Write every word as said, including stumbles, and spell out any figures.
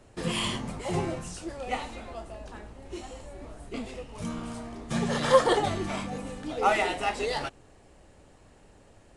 Oh yeah, it's actually.